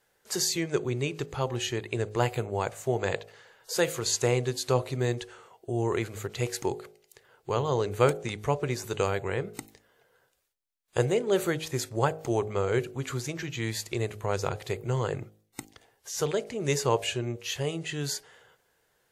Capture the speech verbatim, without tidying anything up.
Let's assume that we need to publish it in a black and white format, say for a standards document or even for a textbook. Well, I'll invoke the properties of the diagram and then leverage this whiteboard mode which was introduced in Enterprise Architect nine. Selecting this option changes